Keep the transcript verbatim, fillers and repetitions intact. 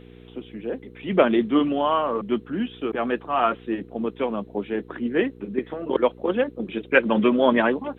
ce sujet. Et puis, ben, les deux mois de plus permettra à ces promoteurs d'un projet privé de défendre leur projet. Donc, j'espère que dans deux mois, on y arrivera.